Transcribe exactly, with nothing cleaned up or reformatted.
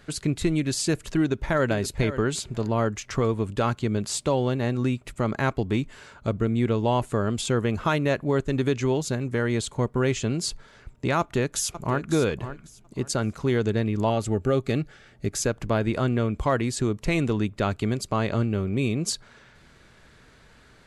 continue to sift through the Paradise Papers, the large trove of documents stolen and leaked from Appleby, a Bermuda law firm serving high-net-worth individuals and various corporations. The optics aren't good. It's unclear that any laws were broken, except by the unknown parties who obtained the leaked documents by unknown means.